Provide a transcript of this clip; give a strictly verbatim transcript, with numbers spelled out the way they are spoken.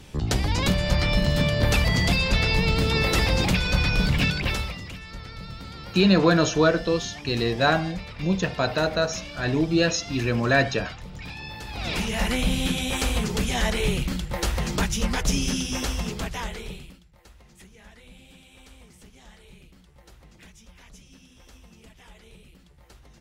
Tiene buenos huertos que le dan muchas patatas, alubias y remolacha.